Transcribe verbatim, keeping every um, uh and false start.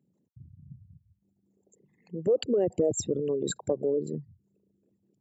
Вот мы опять вернулись к погоде.